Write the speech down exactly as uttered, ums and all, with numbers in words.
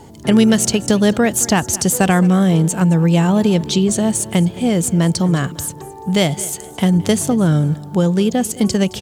and we must take deliberate steps to set our minds on the reality of Jesus and his mental maps. This, and this alone, will lead us into the